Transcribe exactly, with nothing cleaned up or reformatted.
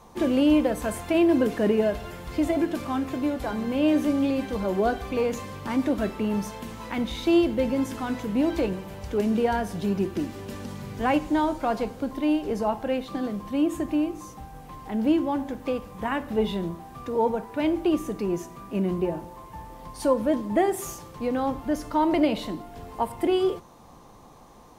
To lead a sustainable career, she is able to contribute amazingly to her workplace and to her teams, and she begins contributing to India's G D P. Right now, Project Putri is operational in three cities, and we want to take that vision to over twenty cities in India. So with this, you know, this combination of three